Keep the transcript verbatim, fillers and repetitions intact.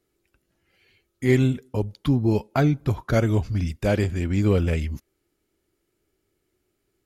Él obtuvo altos cargos militares debido a la influencia de su padre.